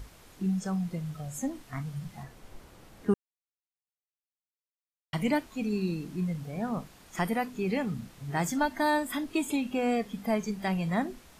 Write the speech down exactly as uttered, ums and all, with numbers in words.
인정된 것은 아닙니다. 자드락길이 있는데요. 자드락길은 나지막한 산기슭에 비탈진 땅에 난